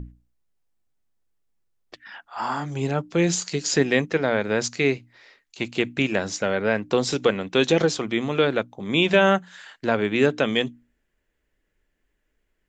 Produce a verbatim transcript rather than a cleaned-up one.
Ah, mira, pues qué excelente, la verdad es que, que qué pilas, la verdad. Entonces, bueno, entonces ya resolvimos lo de la comida, la bebida también